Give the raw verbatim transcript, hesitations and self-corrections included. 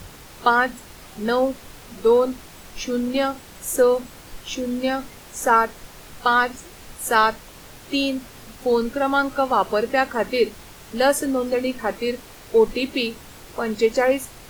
पांच णव दोन शुन्य स शुन्य सात पांच सात तीन फोन क्रमांक वापरप्या खातीर लस नोंदणी खातीर ओ टी पी पंचेचाळीस